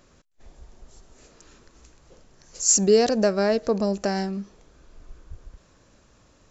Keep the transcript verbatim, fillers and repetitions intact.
сбер давай поболтаем